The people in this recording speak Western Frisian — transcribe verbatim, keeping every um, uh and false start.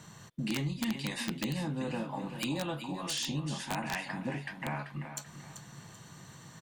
Gjinien kin ferbinge wurde om earlik oer syn of har eigen wurk te praten.